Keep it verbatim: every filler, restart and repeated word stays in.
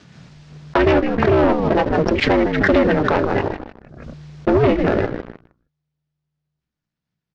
あれを見ると、なんか実際に作れるのか、これ。すごいですよね。